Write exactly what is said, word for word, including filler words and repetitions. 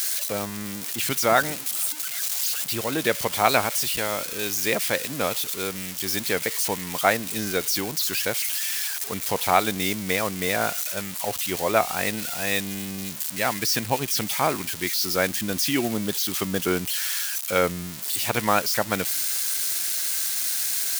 Ähm, ich würde sagen, die Rolle der Portale hat sich ja äh, sehr verändert. Ähm, wir sind ja weg vom reinen Initiationsgeschäft und Portale nehmen mehr und mehr ähm, auch die Rolle ein, ein, ja, ein bisschen horizontal unterwegs zu sein, Finanzierungen mitzuvermitteln. Ähm, ich hatte mal, es gab mal eine